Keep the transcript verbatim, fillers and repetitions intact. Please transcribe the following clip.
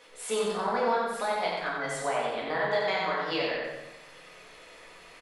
Seemed only one sled had come this way, and none of the men were here.